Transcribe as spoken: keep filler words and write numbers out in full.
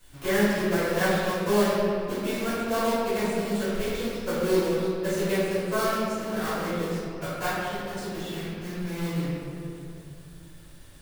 guaranteed by the national authority, would be much leveled against the usurpations of rulers as against the crimes and outrages of faction and sedition in humanity.